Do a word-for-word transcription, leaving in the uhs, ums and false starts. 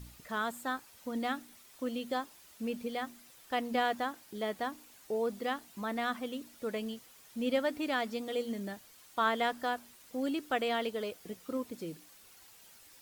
ഖാസ, ഹുന, കുലിക, മിഥില, കൻഡാത, ലത, ഓദ്ര, മനാഹലി തുടങ്ങി നിരവധി രാജ്യങ്ങളിൽ നിന്ന് പാലാക്കാർ കൂലിപ്പടയാളികളെ റിക്രൂട്ട് ചെയ്തു.